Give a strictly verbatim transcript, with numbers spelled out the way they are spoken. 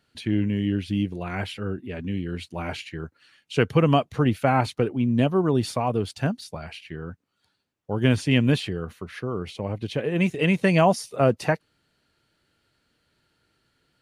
to New Year's Eve last, or yeah, New Year's last year. So I put them up pretty fast, but we never really saw those temps last year. We're going to see them this year for sure. So I'll have to check. Any, anything else uh, tech